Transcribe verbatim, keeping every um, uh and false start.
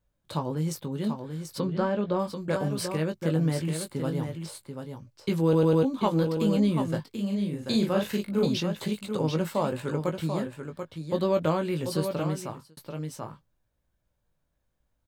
tale historien, som der og da ble omskrevet til en mer lystig variant. I vår åren havnet ingen i Juve. Ivar fikk broren sin trygt over det farefulle partiet, og det var da lillesøstera mi sa.